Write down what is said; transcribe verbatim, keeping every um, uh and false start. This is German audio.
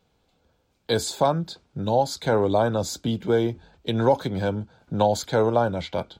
Es fand North Carolina Speedway in Rockingham, North Carolina statt.